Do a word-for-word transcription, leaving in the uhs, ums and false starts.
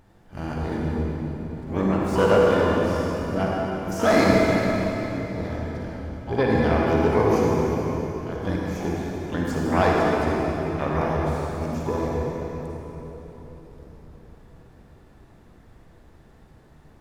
Uh, when my setup is not the same. But anyhow, the devotion, I think, should bring some light into our lives each day.